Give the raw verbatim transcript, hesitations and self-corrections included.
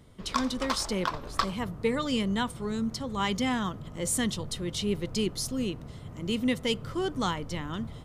Return to their stables. They have barely enough room to lie down, essential to achieve a deep sleep. And even if they could lie down,